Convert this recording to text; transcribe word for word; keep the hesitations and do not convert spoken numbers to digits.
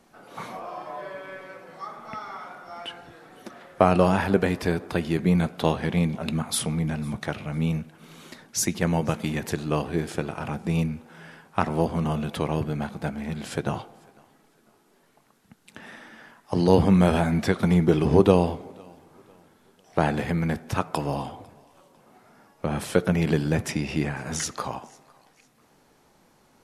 وعلى أهل بيت الطيبين الطاهرين المعصومين المكرمين، سيما بقية الله في الأرضين، أرواحنا لتراب مقدمه الفدا. اللهم وانطقني بالهدى والهمني التقوى ووفقني للتي هي أزكى.